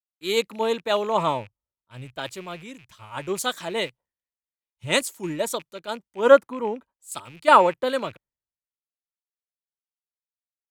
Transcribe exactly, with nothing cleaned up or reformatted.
एक मैल पेंवलों हांव आनी ताचे मागीर धा डोसा खाले. हेंच फुडल्या सप्तकांत परत करूंक सामकें आवडटलें म्हाका.